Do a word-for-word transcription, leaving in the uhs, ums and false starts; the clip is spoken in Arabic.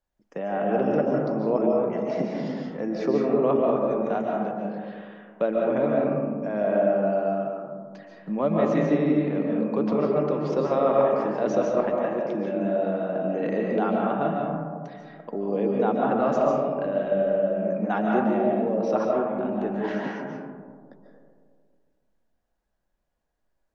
بتاع غير ان انا كنت مراهق يعني الشغل مراهقة انت عارف ده. فالمهم آه المهم يا سيدي، من كتر ما انا كنت بفصلها راحت للاسف راحت قالت ل- لابن عمها. وابن عمها ده اصلا آه من عندنا، يعني هو صاحبي ومن عندنا.